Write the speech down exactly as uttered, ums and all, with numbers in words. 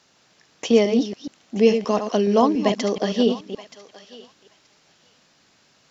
Clearly, we've got a long battle ahead.